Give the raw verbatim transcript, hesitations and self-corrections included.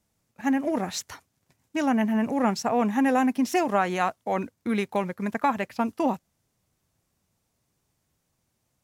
hänen urasta. Millainen hänen uransa on? Hänellä ainakin seuraajia on yli kolmekymmentäkahdeksantuhatta.